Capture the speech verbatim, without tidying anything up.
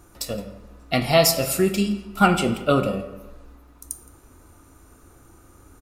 and has a fruity, pungent odor.